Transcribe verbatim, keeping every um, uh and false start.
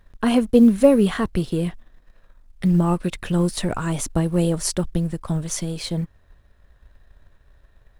I have been very happy here." And Margaret closed her eyes by way of stopping the conversation.